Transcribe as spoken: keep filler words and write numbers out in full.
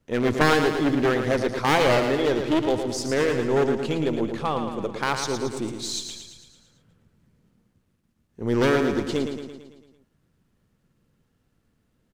And we find that even during Hezekiah, many of the people from Samaria and the northern kingdom would come for the Passover feast. And we learn that the king